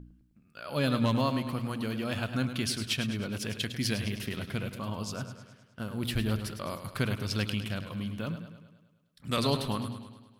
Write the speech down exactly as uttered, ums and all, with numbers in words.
Olyan a mama, amikor mondja, hogy jaj, hát nem készült semmivel, ezért csak tizenhétféle köret van hozzá. Úgyhogy ott a köret az leginkább a minden. De az otthon